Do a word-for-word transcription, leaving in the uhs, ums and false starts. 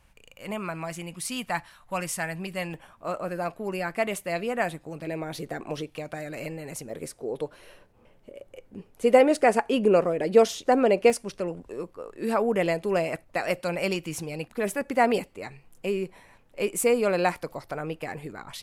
enemmän mä olisin niin kuin siitä huolissaan, että miten otetaan kuulijaa kädestä ja viedään se kuuntelemaan sitä musiikkia, jota ei ole ennen esimerkiksi kuultu. Sitä ei myöskään saa ignoroida. Jos tämmöinen keskustelu yhä uudelleen tulee, että, että on elitismiä, niin kyllä sitä pitää miettiä. Ei, ei, se ei ole lähtökohtana mikään hyvä asia.